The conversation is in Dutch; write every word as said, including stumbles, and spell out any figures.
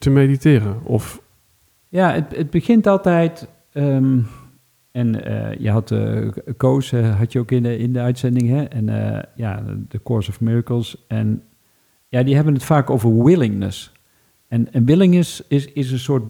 te mediteren? Of... Ja, het, het begint altijd... Um, en uh, je had uh, Koos, uh, had je ook in de, in de uitzending, hè? En uh, ja, The Course of Miracles. En ja, die hebben het vaak over willingness. En, en willingness is, is een soort